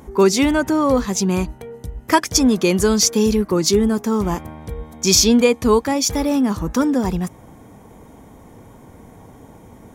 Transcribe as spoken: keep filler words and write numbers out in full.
五重塔をはじめ、各地に現存している五重塔は地震で倒壊した例がほとんどあります。